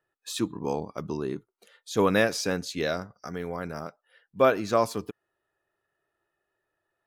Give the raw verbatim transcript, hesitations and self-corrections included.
Super Bowl, I believe. So in that sense, yeah, I mean, why not? But he's also th-